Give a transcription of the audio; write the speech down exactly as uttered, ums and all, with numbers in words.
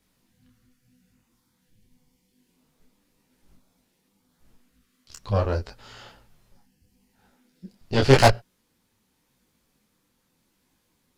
Correcto. Yo fíjate,